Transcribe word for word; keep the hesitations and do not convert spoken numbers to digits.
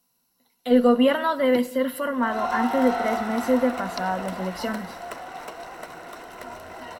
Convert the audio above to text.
El gobierno debe ser formado antes de tres meses de pasadas las elecciones.